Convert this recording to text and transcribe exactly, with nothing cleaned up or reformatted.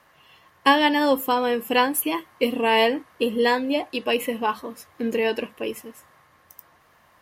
Ha ganado fama en Francia, Israel, Islandia y Países Bajos, entre otros países.